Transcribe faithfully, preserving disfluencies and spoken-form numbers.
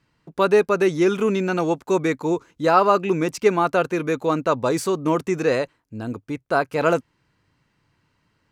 ಪದೇ ಪದೇ ಎಲ್ರೂ ನಿನ್ನನ್ನ ಒಪ್ಕೋಬೇಕು, ಯಾವಾಗ್ಲೂ ಮೆಚ್ಗೆ ಮಾತಾಡ್ತಿರ್ಬೇಕು ಅಂತ ಬಯ್ಸೋದ್ ನೋಡ್ತಿದ್ರೆ ನಂಗ್ ಪಿತ್ತ ಕೆರಳತ್ತೆ.